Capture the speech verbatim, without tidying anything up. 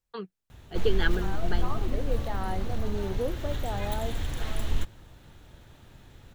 Ừm, tại chừng nào mình bạn Dữ vậy trời, sao mà nhiều bước quá trời ơi.